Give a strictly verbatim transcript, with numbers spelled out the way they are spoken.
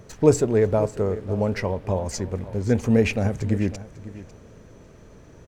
explicitly about the, the one-child policy, but there's information I have to give you.